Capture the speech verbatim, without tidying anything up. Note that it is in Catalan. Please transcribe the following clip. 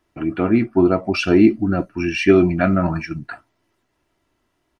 El territori podrà posseir una posició dominant en la Junta.